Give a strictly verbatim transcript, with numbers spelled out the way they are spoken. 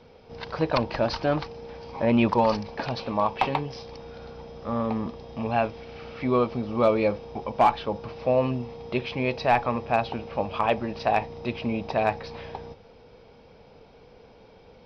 click on custom, and then you go on custom options. Um, we'll have a few other things as well. We have a box called perform dictionary attack on the password, perform hybrid attack, dictionary attacks,